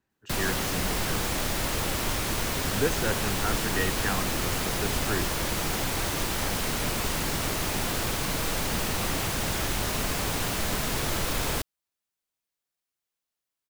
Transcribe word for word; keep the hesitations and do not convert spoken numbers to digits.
Here at the single church. In this session, Pastor Gabe challenges us with this truth.